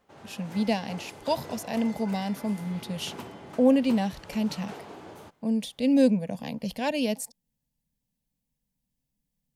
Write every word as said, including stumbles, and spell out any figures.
Schon wieder ein Spruch aus einem Roman vom Wühltisch. Ohne die Nacht kein Tag. Und den mögen wir doch eigentlich, gerade jetzt.